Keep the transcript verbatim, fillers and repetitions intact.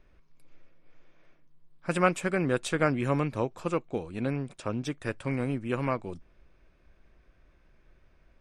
하지만 최근 며칠간 위험은 더욱 커졌고 이는 전직 대통령이 위험하고